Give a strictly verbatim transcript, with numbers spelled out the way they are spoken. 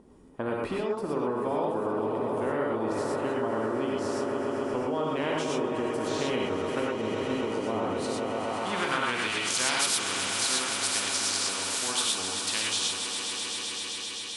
An appeal to the revolver will invariably secure my release, but one naturally gets ashamed of threatening people's lives, even under the exacerbating circumstances of a forcible detention.